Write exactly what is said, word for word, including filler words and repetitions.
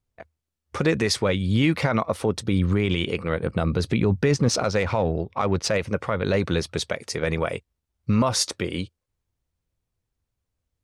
put it this way, you cannot afford to be really ignorant of numbers, but your business as a whole, I would say from the private labeler's perspective anyway, must be